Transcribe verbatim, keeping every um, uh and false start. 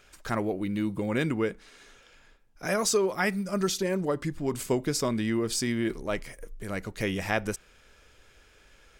kind of what we knew going into it. I also, I understand why people would focus on the U F C, like, be like, okay, you had this